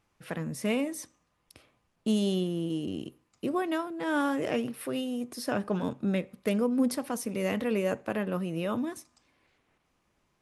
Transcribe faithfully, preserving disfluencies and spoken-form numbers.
francés. Y, y bueno, nada, de ahí fui, tú sabes, como me, tengo mucha facilidad en realidad para los idiomas.